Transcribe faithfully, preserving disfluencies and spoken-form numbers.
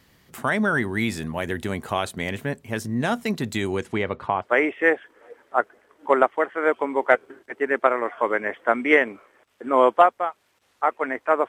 Primary reason why they're doing cost management has nothing to do with we have a cost. Países a, con la fuerza de convocatoria que tiene para los jóvenes. También el nuevo Papa ha conectado